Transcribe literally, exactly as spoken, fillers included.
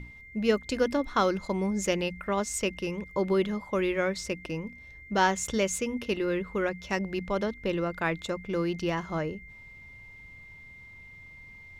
ব্যক্তিগত ফাউলসমূহ যেনে cross checking, অবৈধ শৰীৰৰ চেকিং বা স্লেচিং খেলুৱৈৰ সুৰক্ষাক বিপদত পেলোৱা কাৰ্যক লৈ দিয়া হয়।